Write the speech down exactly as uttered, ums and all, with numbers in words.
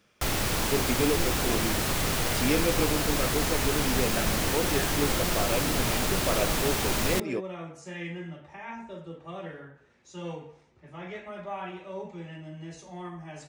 Porque yo lo que lo digo, si él me pregunta una cosa, yo le diré la mejor respuesta para el momento, para el corto medio. What I would say, and then the path of the putter. So if I get my body open and then this arm has